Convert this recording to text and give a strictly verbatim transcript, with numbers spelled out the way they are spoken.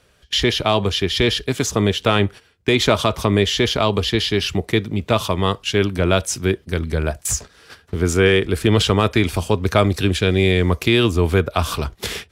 שש ארבע שש שש אפס חמש שתיים תשע אחת חמש שש ארבע שש שש, מוקד מיטה חמה של גלץ וגלגלץ. וזה, לפי מה שמעתי, לפחות בכמה מקרים שאני מכיר, זה עובד אחלה.